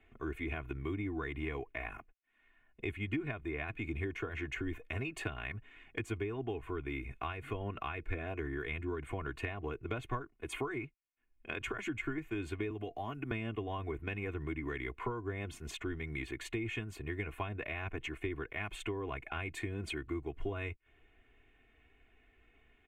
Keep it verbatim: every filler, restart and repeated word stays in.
or if you have the Moody Radio app. If you do have the app, you can hear Treasured Truth anytime. It's available for the iPhone, iPad, or your Android phone or tablet. The best part, it's free. Uh, Treasured Truth is available on demand along with many other Moody Radio programs and streaming music stations, and you're going to find the app at your favorite app store like iTunes or Google Play.